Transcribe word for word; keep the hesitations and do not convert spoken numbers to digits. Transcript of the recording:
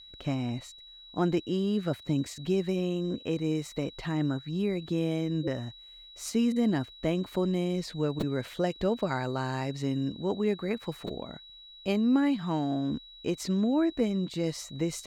podcast. On the eve of Thanksgiving, it is that time of year again, the season of thankfulness where we reflect over our lives and what we are grateful for. In my home, it's more than just this